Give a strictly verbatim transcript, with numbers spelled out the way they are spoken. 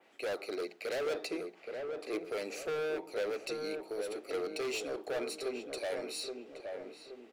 Calculate gravity. three point four, gravity equals to gravitational constant times